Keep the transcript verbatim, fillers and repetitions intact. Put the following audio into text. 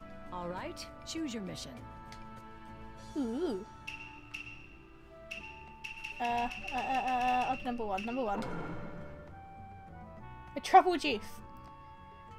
All right, choose your mission. Ooh. Uh, uh, uh, uh, uh, number one, number one. A troubled youth.